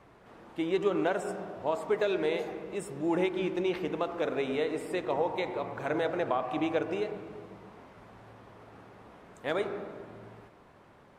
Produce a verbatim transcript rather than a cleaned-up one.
कि ये जो नर्स हॉस्पिटल में इस बूढ़े की इतनी खिदमत कर रही है, इससे कहो कि अब घर में अपने बाप की भी करती है, है भाई?